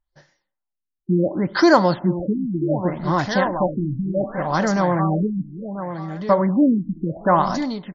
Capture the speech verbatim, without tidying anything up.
Well, it could almost be, oh, I can't, oh, I don't know what I'm going to do, but we do need to trust God.